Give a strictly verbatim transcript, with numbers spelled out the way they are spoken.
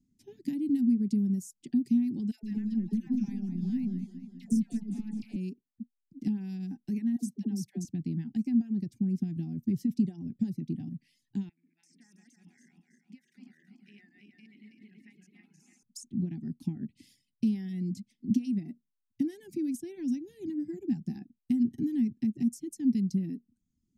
fuck, I didn't know we were doing this. Okay, well, then I'm going to try online. And so I bought a, uh, like, and I was, then I was stressed about the amount. Like, I'm buying like a twenty-five dollars, maybe fifty dollars, probably fifty dollars. Um, whatever card, and gave it. And then a few weeks later, I was like, well, I never heard about that. And and then I, I, I said something to